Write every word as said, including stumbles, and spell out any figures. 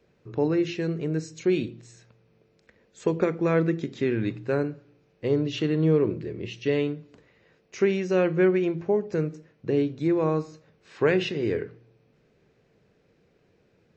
Pollution in the streets. Sokaklardaki kirlilikten endişeleniyorum demiş Jane. Trees are very important. They give us fresh air.